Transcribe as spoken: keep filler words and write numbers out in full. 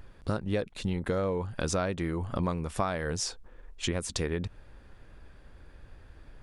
Not yet can you go, as I do, among the fires. She hesitated.